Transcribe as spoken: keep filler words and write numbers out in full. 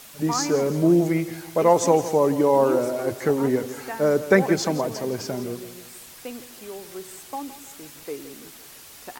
this uh, movie, but also for your uh, career. Uh, thank you so much, Alessandro. Think your response has been to